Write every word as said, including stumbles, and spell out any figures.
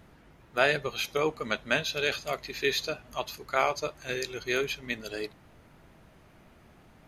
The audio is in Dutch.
Wij hebben gesproken met mensenrechtenactivisten, advocaten en religieuze minderheden.